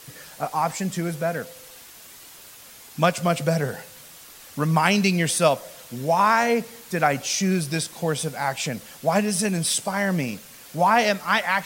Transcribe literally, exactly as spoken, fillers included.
Uh, option two is better. Much, much better. Reminding yourself, why did I choose this course of action? Why does it inspire me? Why am I actually